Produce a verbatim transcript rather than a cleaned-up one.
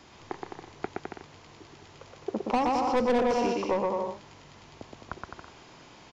Пан з квадрацикла.